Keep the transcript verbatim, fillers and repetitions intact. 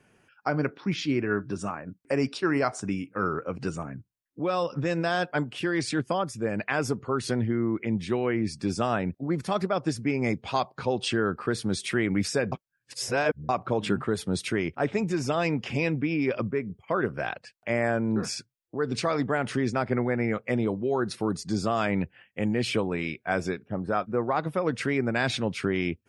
I'm an appreciator of design and a curiosity-er of design. Well, then that, I'm curious your thoughts then, as a person who enjoys design. We've talked about this being a pop culture Christmas tree, and we've said, said pop culture Christmas tree. I think design can be a big part of that. And sure. where the Charlie Brown tree is not going to win any, any awards for its design initially as it comes out, the Rockefeller tree and the National tree